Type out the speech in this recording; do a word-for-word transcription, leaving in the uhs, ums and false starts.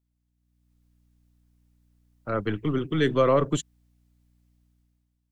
अ, बिल्कुल बिल्कुल, एक बार और कुछ